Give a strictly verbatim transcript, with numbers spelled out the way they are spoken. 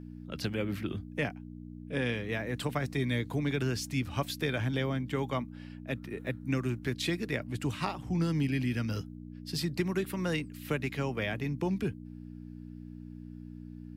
at tage med op i flyet. Ja. Øh, ja, jeg tror faktisk, det er en komiker, der hedder Steve Hofstetter. Han laver en joke om, at, at når du bliver tjekket der, hvis du har hundrede milliliter med, så siger det må du ikke få med ind, for det kan jo være, det er en bombe.